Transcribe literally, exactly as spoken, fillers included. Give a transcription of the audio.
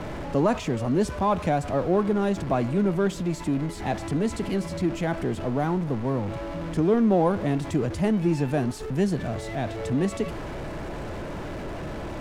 The lectures on this podcast are organized by university students at Thomistic Institute chapters around the world. To learn more and to attend these events, visit us at Thomistic